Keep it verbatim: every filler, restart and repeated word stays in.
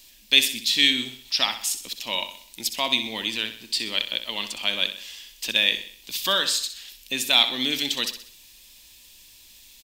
basically two tracks of thought. There's probably more. These are the two I, I wanted to highlight today. The first is that we're moving towards